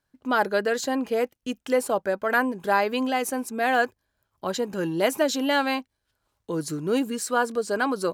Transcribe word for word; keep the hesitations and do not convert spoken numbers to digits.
मार्गदर्शन घेत इतले सोंपेपणान ड्रायव्हिंग लायसन्स मेळत अशें धल्लेंच नाशिल्लें हावें. अजूनय विस्वास बसना म्हजो.